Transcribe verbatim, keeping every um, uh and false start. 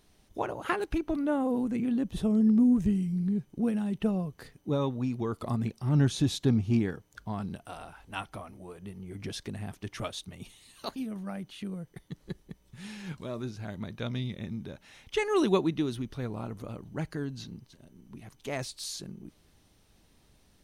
What, how do people know that your lips aren't moving when I talk? Well, we work on the honor system here on uh, Knock on Wood, and you're just going to have to trust me. Oh, you're right, sure. Well, this is Harry, my dummy, and uh, generally what we do is we play a lot of uh, records, and, and we have guests, and we